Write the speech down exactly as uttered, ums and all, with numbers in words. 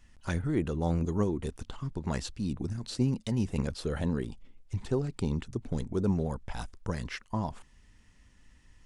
I hurried along the road at the top of my speed without seeing anything of Sir Henry, until I came to the point where the moor path branched off.